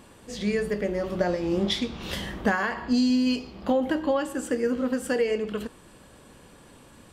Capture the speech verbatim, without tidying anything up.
dias, dependendo da lente, tá? E conta com a assessoria do professor Enio.